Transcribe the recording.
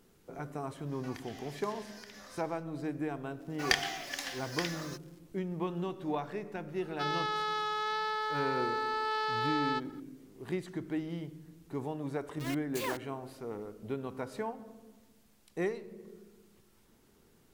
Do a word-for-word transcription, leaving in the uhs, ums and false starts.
internationaux nous font confiance. Ça va nous aider à maintenir la bonne, une bonne note ou à rétablir la note euh, du risque pays que vont nous attribuer les agences de notation. Et